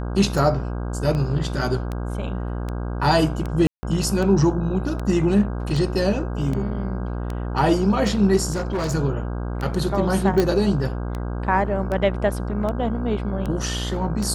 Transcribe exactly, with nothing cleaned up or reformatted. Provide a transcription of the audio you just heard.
Estado. Cidade não, estado. Sim. Aí, tipo, isso não era um jogo muito antigo, né? Porque G T A é antigo. Hum. Aí, imagina nesses atuais agora. A pessoa Nossa. tem mais liberdade ainda. Caramba, deve estar super moderno mesmo, hein? Poxa, é um absurdo.